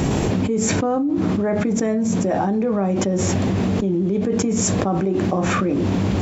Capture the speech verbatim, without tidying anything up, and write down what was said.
His firm represents the underwriters in Liberty's public offering.